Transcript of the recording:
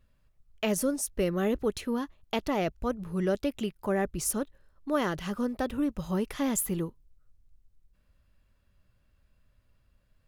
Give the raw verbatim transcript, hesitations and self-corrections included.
এজন স্পেমাৰে পঠিওৱা এটা এপত ভুলতে ক্লিক কৰাৰ পিছত মই আধা ঘণ্টা ধৰি ভয় খাই আছিলোঁ।